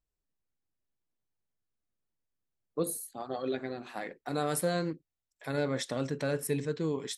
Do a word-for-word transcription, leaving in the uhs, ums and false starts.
بص انا اقول لك انا الحاجه، انا مثلا انا اشتغلت الثلاث سنين اللي فاتوا،